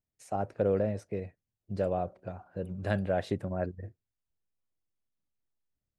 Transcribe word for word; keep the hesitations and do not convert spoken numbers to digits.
सात करोड़ है इसके जवाब का धनराशि तुम्हारे लिए।